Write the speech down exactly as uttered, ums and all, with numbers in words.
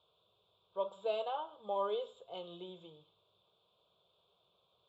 Roxana Morris and Levie